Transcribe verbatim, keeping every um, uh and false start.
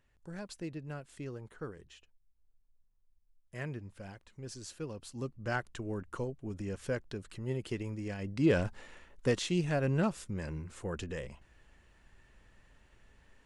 Perhaps they did not feel encouraged. And, in fact, Missus Phillips looked back toward Cope with the effect of communicating the idea that she had enough men for today.